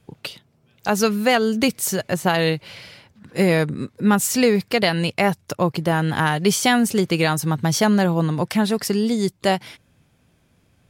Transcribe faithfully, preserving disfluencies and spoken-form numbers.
bok. Alltså väldigt så här, eh, man slukar den i ett och den är, det känns lite grann som att man känner honom och kanske också lite